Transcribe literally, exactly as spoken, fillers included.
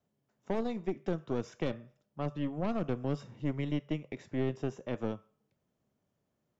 Falling victim to a scam must be one of the most humiliating experiences ever.